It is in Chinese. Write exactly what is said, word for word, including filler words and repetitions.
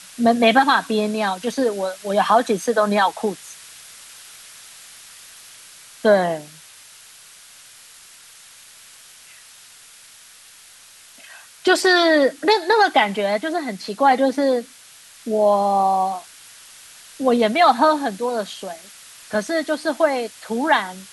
没没办法憋尿，就是我我有好几次都尿裤子。对，就是那那个感觉就是很奇怪，就是我我也没有喝很多的水，可是就是会突然